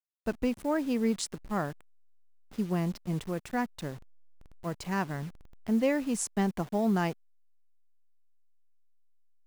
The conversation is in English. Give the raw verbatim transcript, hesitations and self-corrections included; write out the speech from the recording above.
But before he reached the park, he went into a traktor, or tavern, and there he spent the whole night